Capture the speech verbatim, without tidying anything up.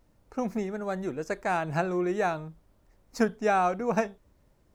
พรุ่งนี้มันวันหยุดราชการฮะรู้หรือยังหยุดยาวด้วย